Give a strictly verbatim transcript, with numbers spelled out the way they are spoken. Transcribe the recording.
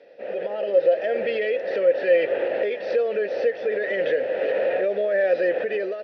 The model is a M V eight, so it's a eight-cylinder, six-liter engine. Ilmor has a pretty illustrious